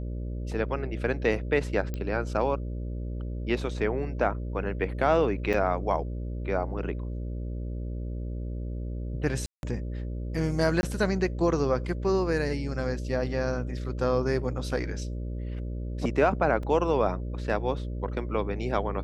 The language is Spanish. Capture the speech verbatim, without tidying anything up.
Se le ponen diferentes especias que le dan sabor. Y eso se unta con el pescado y queda wow, queda muy rico. Interesante. Eh, me hablaste también de Córdoba. ¿Qué puedo ver ahí una vez ya haya disfrutado de Buenos Aires? Si te vas para Córdoba, o sea, vos, por ejemplo, venís a Buenos